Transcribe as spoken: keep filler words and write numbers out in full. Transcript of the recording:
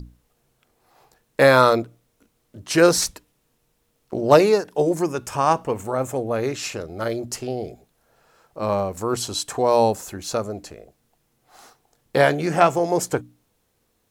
and just lay it over the top of Revelation nineteen, uh, verses twelve through seventeen. And you have almost a